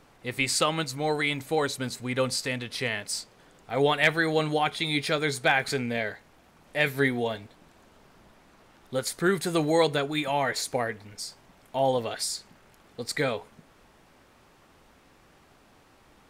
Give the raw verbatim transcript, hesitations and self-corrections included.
If he summons more reinforcements, we don't stand a chance. I want everyone watching each other's backs in there. Everyone. Let's prove to the world that we are Spartans. All of us. Let's go.